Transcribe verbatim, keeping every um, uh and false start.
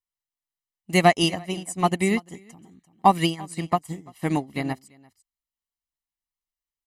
Det var Edvin som hade bjudit dit honom, av ren sympati förmodligen efter.